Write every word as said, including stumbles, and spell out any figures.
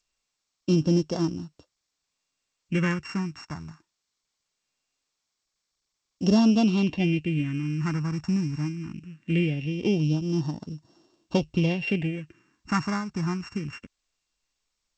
Inte mycket annat. Det var ett sånt ställe. Gränden han kommit igenom hade varit nyregnad, lerig, ojämn och hal. Hopplös och det, framförallt i hans tillstånd.